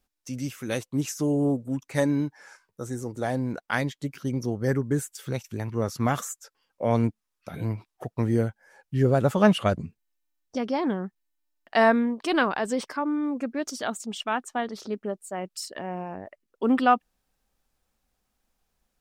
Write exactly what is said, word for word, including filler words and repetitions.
die dich vielleicht nicht so gut kennen, dass sie so einen kleinen Einstieg kriegen, so wer du bist, vielleicht wie lange du das machst. Und dann gucken wir, wie wir weiter voranschreiten. Ja, gerne. Ähm, genau, also ich komme gebürtig aus dem Schwarzwald. Ich lebe jetzt seit äh, unglaublich